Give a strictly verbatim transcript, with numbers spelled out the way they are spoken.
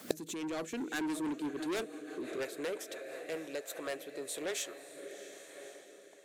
It's a change option. I'm just going to keep it here. We'll press next and let's commence with installation.